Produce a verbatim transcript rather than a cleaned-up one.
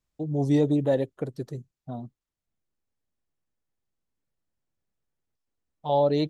वो मूवी अभी डायरेक्ट करते थे। हाँ। और एक